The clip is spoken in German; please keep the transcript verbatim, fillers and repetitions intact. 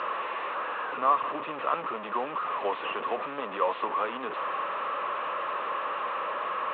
Nach Putins Ankündigung, russische Truppen in die Ostukraine